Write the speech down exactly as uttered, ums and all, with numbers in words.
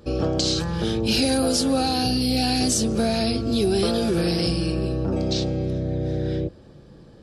Your hair was wild, your eyes are bright, and you were in a rage.